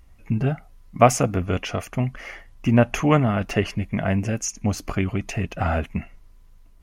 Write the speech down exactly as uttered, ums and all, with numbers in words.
Wasserbewirtschaftung, die naturnahe Techniken einsetzt, muss Priorität erhalten.